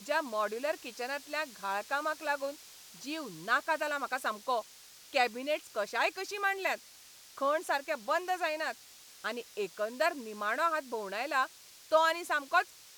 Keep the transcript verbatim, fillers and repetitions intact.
म्हज्या मॉड्यूलर किचनांतल्या घाळ कामाक लागून जीव नाका जाला म्हाका सामको. कॅबिनेट्स कशायकशीं मांडल्यांत, खण सारके बंद जायनात, आनी एकंदर निमाणो हात भोंवडायला तो आनी सामकोच